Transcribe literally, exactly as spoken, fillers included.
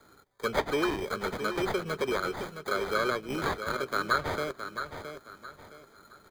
Construir amb els mateixos materials, rajola, guix, argamassa,